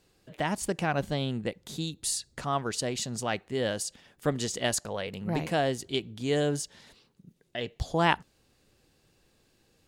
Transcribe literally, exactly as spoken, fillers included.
That's the kind of thing that keeps conversations like this from just escalating, right. because it gives a platform